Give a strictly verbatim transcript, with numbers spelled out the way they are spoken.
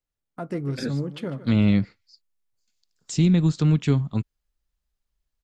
Ah, ¿te gustó mucho? Me, sí, me gustó mucho,